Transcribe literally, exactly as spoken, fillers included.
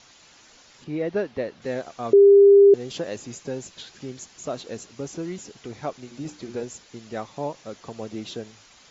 He added that there are financial assistance schemes such as bursaries to help needy students in their hall accommodation.